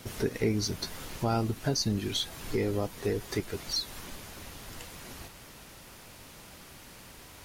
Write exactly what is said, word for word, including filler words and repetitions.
at the exit while the passengers gave up their tickets.